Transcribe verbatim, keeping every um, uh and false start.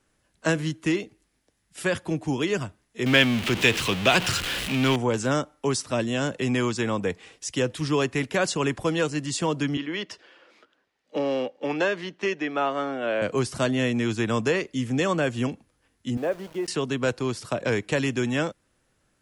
inviter, faire concourir et même peut-être battre nos voisins australiens et néo-zélandais. Ce qui a toujours été le cas sur les premières éditions en deux mille huit. On, on invitait des marins euh, australiens et néo-zélandais, ils venaient en avion, ils naviguaient sur des bateaux austra- euh, calédoniens.